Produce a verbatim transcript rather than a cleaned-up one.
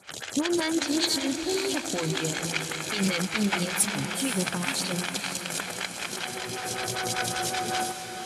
如能及时喷灭火源，并能避免惨剧的发生。